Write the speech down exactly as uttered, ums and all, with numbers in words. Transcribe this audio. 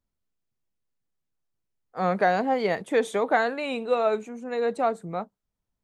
嗯，感觉他演确实，我感觉另一个就是那个叫什么。